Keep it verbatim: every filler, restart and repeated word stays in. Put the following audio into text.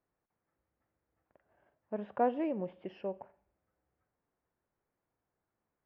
расскажи ему стишок